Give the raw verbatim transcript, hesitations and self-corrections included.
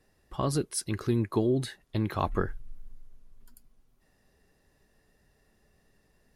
Deposits include gold and copper.